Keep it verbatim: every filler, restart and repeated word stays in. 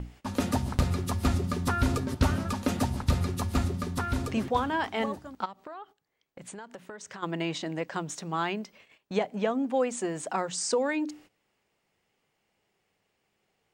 Tijuana and Welcome. Opera? It's not the first combination that comes to mind, yet young voices are soaring